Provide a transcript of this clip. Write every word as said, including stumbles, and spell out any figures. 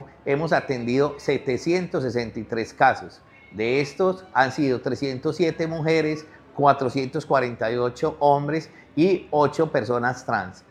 hemos atendido setecientos sesenta y tres casos. De estos han sido trescientas siete mujeres, cuatrocientos cuarenta y ocho hombres y ocho personas trans.